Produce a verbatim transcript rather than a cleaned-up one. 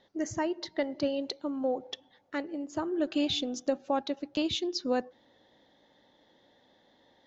The site contained a moat, and in some locations the fortifications were